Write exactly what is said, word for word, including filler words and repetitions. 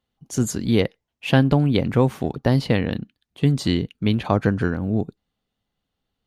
字子业，山东兖州府单县人，军籍，明朝政治人物。